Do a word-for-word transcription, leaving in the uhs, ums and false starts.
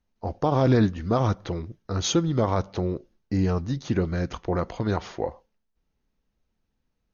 En parallèle du marathon, un semi-marathon et un dix kilomètres pour la première fois.